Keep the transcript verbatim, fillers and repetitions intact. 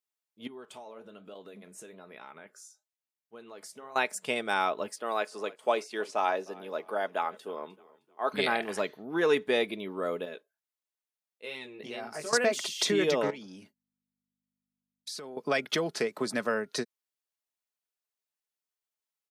you were taller than a building and sitting on the Onyx. When, like, Snorlax came out, like, Snorlax was, like, twice your size, and you, like, grabbed onto him. Arcanine yeah. was, like, really big, and you rode it. In, yeah, in I suspect Shield... to a degree. So, like, Joltik was never... to